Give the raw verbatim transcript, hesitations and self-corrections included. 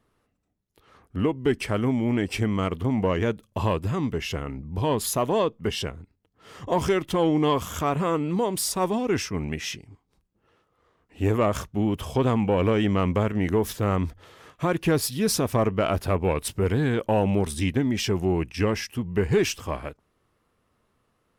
لب کلم اونه که مردم باید آدم بشن، با سواد بشن. آخر تا اونا خرن مام سوارشون میشیم. یه وقت بود خودم بالای منبر میگفتم هر کس یه سفر به عتبات بره آمرزیده میشه و جاش تو بهشت خواهد.